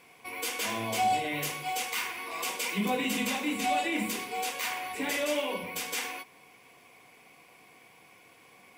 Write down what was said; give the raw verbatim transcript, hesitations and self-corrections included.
Oke. Ibaris, ibaris, ibaris. Cayo.